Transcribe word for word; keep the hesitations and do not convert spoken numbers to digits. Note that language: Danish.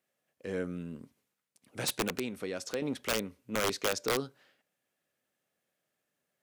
Øhm, hvad spænder ben for jeres træningsplan, når I skal afsted?